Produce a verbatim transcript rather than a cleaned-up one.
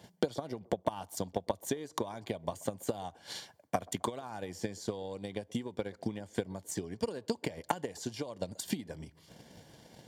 personaggio un po' pazzo, un po' pazzesco, anche abbastanza particolare in senso negativo per alcune affermazioni, però ho detto ok, adesso Jordan sfidami,